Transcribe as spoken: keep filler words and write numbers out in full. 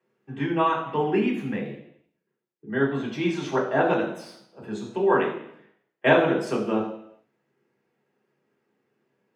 do not believe me. The miracles of Jesus were evidence of his authority, evidence of the